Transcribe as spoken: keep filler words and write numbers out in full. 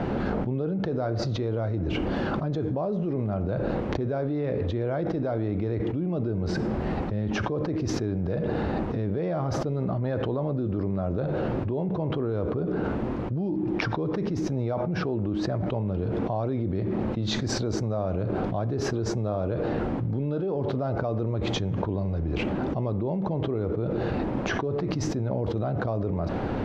Bunların tedavisi cerrahidir. Ancak bazı durumlarda tedaviye, cerrahi tedaviye gerek duymadığımız e, çikolata kistlerinde e, veya hastanın ameliyat olamadığı durumlarda doğum kontrol hapı bu çikolata kistinin yapmış olduğu semptomları, ağrı gibi, ilişki sırasında ağrı, adet sırasında ağrı, bunları ortadan kaldırmak için kullanılabilir. Ama doğum kontrol hapı çikolata kistini ortadan kaldırmaz.